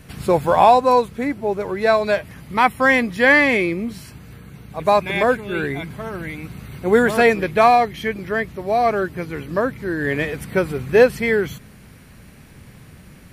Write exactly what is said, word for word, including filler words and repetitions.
So for all those people that were yelling at my friend James about the mercury, occurring and we were mercury. saying the dog shouldn't drink the water because there's mercury in it, it's because of this here's